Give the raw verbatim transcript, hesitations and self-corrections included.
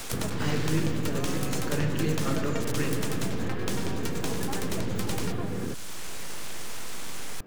I believe that it is currently out of print.